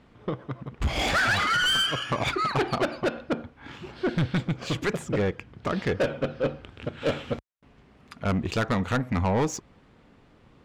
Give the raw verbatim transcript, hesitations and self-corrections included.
Spitzengag, danke. ähm, ich lag mal im Krankenhaus.